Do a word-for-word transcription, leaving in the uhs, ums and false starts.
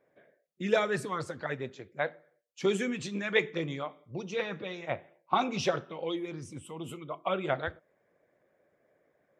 İlavesi varsa kaydedecekler. Çözüm için ne bekleniyor? Bu C H P'ye hangi şartta oy verirsin sorusunu da arayarak